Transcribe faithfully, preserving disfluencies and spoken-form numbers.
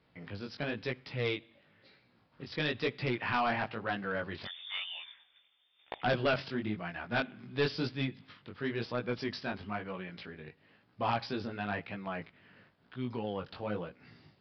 because it's going to dictate it's going to dictate how I have to render everything. I've left three D by now. That this is the the previous slide. That's the extent of my ability in three D. Boxes, and then I can like Google a toilet.